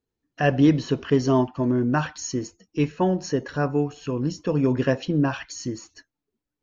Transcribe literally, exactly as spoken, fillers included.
Habib se présente comme un marxiste et fonde ses travaux sur l'historiographie marxiste.